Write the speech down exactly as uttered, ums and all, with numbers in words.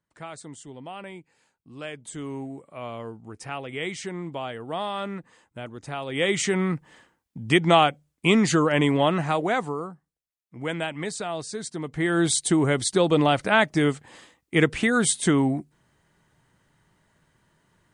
Qasem Soleimani led to uh, retaliation by Iran. That retaliation did not injure anyone. However, when that missile system appears to have still been left active, it appears to